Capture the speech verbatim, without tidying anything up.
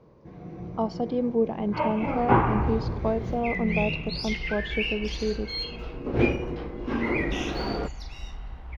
Außerdem wurde ein Tanker, ein Hilfskreuzer und weitere Transportschiffe beschädigt.